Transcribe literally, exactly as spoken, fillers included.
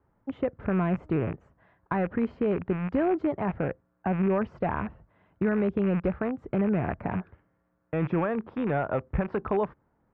for my students. I appreciate the diligent effort of your staff. You are making a difference in America. And Joanne Kina of Pensacola,